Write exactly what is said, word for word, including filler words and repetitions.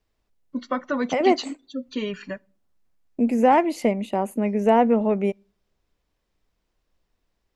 Mutfakta vakit Evet, geçirmek çok keyifli. güzel bir şeymiş aslında, güzel bir hobi.